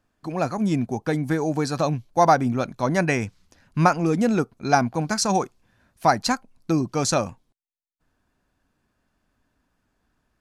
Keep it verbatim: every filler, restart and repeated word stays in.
cũng là góc nhìn của kênh vê o vê Giao thông qua bài bình luận có nhan đề "Mạng lưới nhân lực làm công tác xã hội phải chắc từ cơ sở".